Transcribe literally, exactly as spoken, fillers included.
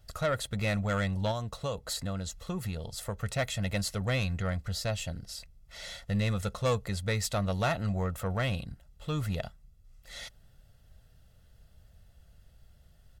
Clerics began wearing long cloaks known as pluvials for protection against the rain during processions. The name of the cloak is based on the Latin word for rain, pluvia.